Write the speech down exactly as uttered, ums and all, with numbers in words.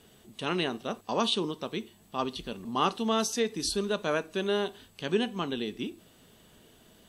ජනන යන්ත්‍රත් අවශ්‍ය වුණොත් අපි පාවිච්චි කරනවා. මාර්තු මාසයේ තිස් වෙනිදා පැවැත්වෙන කැබිනට් මණ්ඩලයේදී